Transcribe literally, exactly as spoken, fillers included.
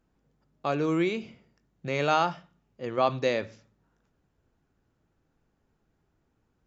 Alluri Neila and Ramdev